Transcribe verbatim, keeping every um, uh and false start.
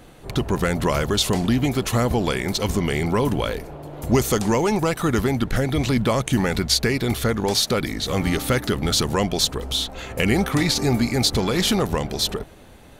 to prevent drivers from leaving the travel lanes of the main roadway. With a growing record of independently documented state and federal studies on the effectiveness of rumble strips, an increase in the installation of rumble strips,